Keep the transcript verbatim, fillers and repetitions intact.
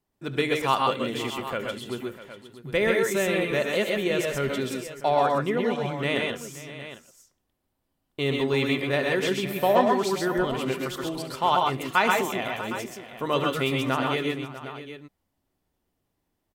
the biggest hot button issue for coaches. With Barry saying that F B S coaches are nearly unanimous in believing that there should be far more severe punishment for schools caught enticing athletes from other teams not getting